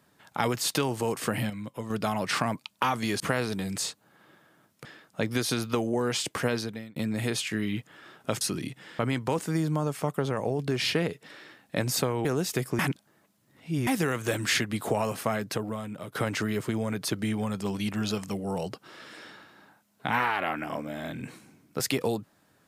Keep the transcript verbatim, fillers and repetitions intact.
I would still vote for him over Donald Trump. Obvious presidents. Like, this is the worst president in the history of Italy. I mean, both of these motherfuckers are old as shit. And so, realistically, he, neither of them should be qualified to run a country if we wanted to be one of the leaders of the world. I don't know, man. Let's get old.